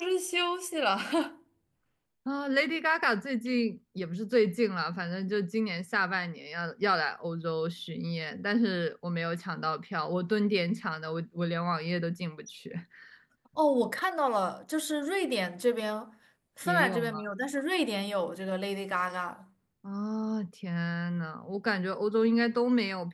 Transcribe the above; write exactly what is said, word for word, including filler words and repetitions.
是休息了。啊，Lady Gaga 最近也不是最近了，反正就今年下半年要要来欧洲巡演，但是我没有抢到票，我蹲点抢的，我我连网页都进不去。哦，我看到了，就是瑞典这边，芬兰也有吗？这边没有，但是瑞典有这个 Lady Gaga。啊，天呐，我感觉欧洲应该都没有